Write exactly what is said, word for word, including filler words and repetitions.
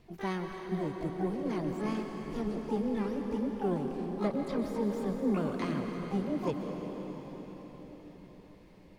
Vào người từ cuối làng ra, theo những tiếng nói tiếng cười lẫn trong sương sớm mờ ảo tiếng vịt.